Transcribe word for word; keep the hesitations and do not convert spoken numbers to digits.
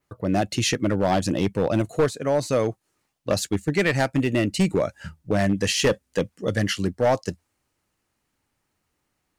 when that tea shipment arrives in April. And of course, it also, lest we forget, it happened in Antigua when the ship that eventually brought the